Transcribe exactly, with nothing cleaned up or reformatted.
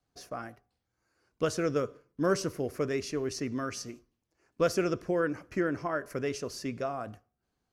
satisfied. Blessed are the merciful, for they shall receive mercy. Blessed are the poor and pure in heart, for they shall see God.